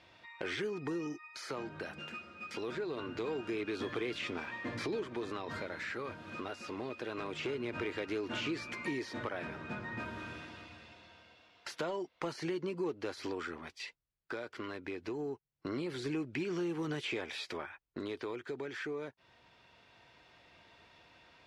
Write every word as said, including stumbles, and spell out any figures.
Жил-был солдат. Служил он долго и безупречно. Службу знал хорошо, на смотры, на учения приходил чист и исправен. Стал последний год дослуживать. Как на беду, не взлюбило его начальство. Не только большое,